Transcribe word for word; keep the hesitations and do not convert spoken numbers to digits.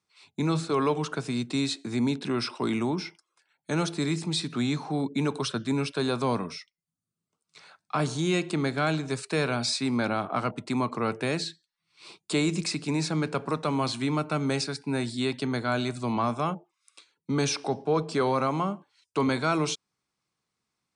είναι ο θεολόγος καθηγητής Δημήτριος Χοηλούς, ενώ στη ρύθμιση του ήχου είναι ο Κωνσταντίνος Ταλιαδόρος. Αγία και Μεγάλη Δευτέρα σήμερα, αγαπητοί μου ακροατές, και ήδη ξεκινήσαμε τα πρώτα μας βήματα μέσα στην Αγία και Μεγάλη Εβδομάδα με σκοπό και όραμα το μεγάλο